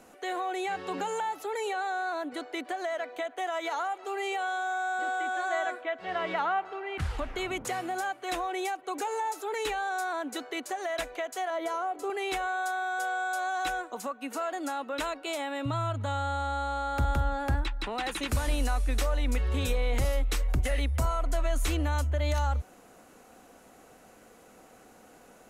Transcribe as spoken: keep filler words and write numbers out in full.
ते होनियां तू गल्लां सुनियां जुत्ती थले रखे तेरा यार दुनिया जुत्ती थले रखे तेरा यार दुनिया हो टीवी चैनल ते होनियां तू गल्लां सुनियां जुत्ती थले रखे तेरा यार दुनिया ओ फोकी फड़ ना बना के एवें मारदा हो ऐसी बनी ना कोई गोली मिठी ए जेड़ी पार देवे सीना तेरे यार